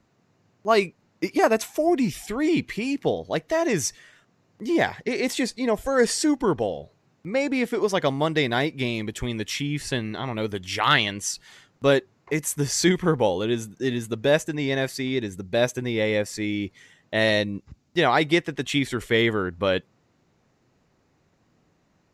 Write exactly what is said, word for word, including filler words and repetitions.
Like, yeah, that's forty-three people. Like, that is, yeah, it's just, you know, for a Super Bowl. Maybe if it was like a Monday night game between the Chiefs and, I don't know, the Giants, but it's the Super Bowl. It is, it is the best in the N F C. It is the best in the A F C. And, you know, I get that the Chiefs are favored, but